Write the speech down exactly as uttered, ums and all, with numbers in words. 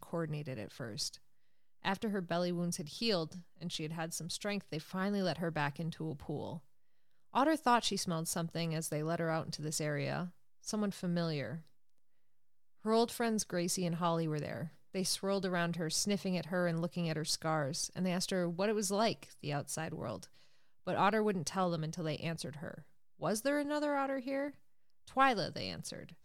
coordinated at first. After her belly wounds had healed and she had had some strength, they finally let her back into a pool. Otter thought she smelled something as they let her out into this area, someone familiar. Her old friends Gracie and Holly were there. They swirled around her, sniffing at her and looking at her scars, and they asked her what it was like, the outside world. But Otter wouldn't tell them until they answered her. Was there another otter here? Twyla, they answered.